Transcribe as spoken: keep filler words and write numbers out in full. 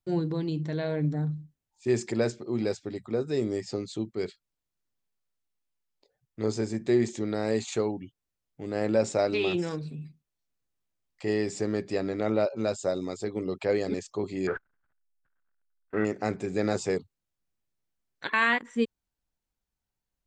Muy bonita, la verdad. Sí, es que las, uy, las películas de Disney son súper. No sé si te viste una de Soul, una de las Sí, almas, no, sí. que se metían en a la- las almas según lo que habían escogido eh, antes de nacer. Ah, sí,